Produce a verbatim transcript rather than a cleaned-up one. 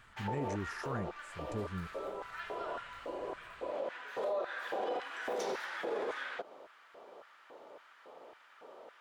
major shrink from taking